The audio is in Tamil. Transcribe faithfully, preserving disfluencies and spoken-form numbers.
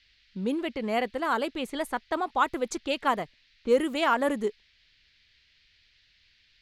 மின்வெட்டு நேரத்துல அலைபேசில சத்தமா பாட்டு வச்சு கேக்காத, தெருவே அலறுது.